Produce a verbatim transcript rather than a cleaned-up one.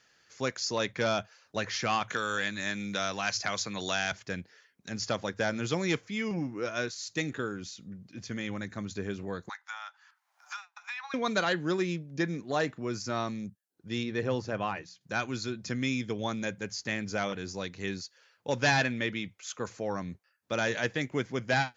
flicks like uh, like Shocker and and uh, Last House on the Left and and stuff like that. And there's only a few uh, stinkers to me when it comes to his work. Like the, the the only one that I really didn't like was um the The Hills Have Eyes. That was uh, to me the one that that stands out as like his well that and maybe Scriphorum. But I, I think with with that